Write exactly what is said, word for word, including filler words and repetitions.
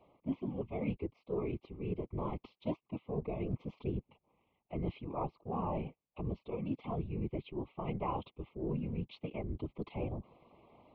This is a very good story to read at night just before going to sleep, and if you ask why, I must only tell you that you will find out before you reach the end of the tale.